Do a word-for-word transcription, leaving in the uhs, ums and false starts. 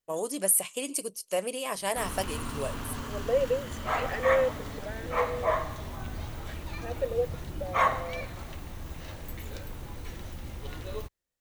موجودي، بس احكي لي انت كنت بتعملي ايه عشان انا هفاجئك دلوقتي. والله يا بنتي انا كنت بعمل، عارفه اللي هو كنت ب-